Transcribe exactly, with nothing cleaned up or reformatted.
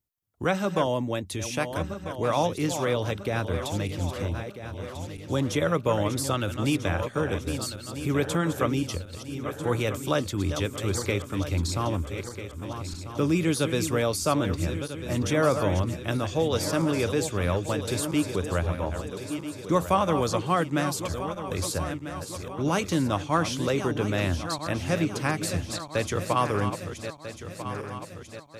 Rehoboam went to Shechem, where all Israel had gathered to make him king. When Jeroboam, son of Nebat, heard of this, he returned from Egypt, for he had fled to Egypt to escape from King Solomon. The leaders of Israel summoned him, and Jeroboam and the whole assembly of Israel went to speak with Rehoboam. "Your father was a hard master," they said. "Lighten the harsh labor demands and heavy taxes that your father imposed."